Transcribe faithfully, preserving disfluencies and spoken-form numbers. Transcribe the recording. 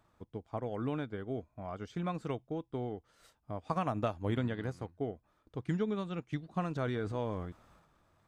또 바로 언론에 대고 아주 실망스럽고 또 화가 난다 뭐 이런 이야기를 했었고 또 김종규 선수는 귀국하는 자리에서